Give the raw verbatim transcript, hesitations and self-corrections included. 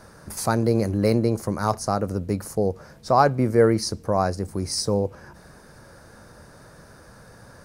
funding and lending from outside of the Big Four. So I'd be very surprised if we saw